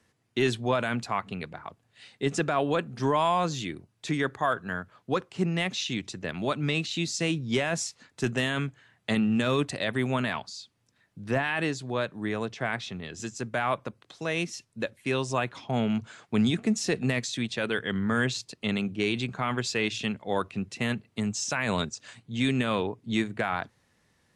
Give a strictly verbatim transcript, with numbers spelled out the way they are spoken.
is what I'm talking about. It's about what draws you to your partner, what connects you to them, what makes you say yes to them and no to everyone else. That is what real attraction is. It's about the place that feels like home when you can sit next to each other, immersed in engaging conversation or content in silence. You know you've got